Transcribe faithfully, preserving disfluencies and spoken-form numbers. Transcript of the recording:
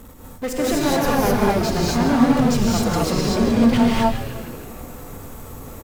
Prescription products require coverage by common medication consultation with an independent health